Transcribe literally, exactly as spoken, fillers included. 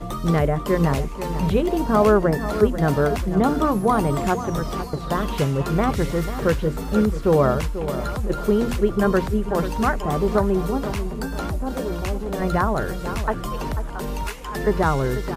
Night after night, J D Power ranked Sleep Number number one in customer satisfaction with mattresses purchased in-store. The Queen Sleep Number C four Smart Bed is only one hundred ninety-nine dollars. one hundred dollars.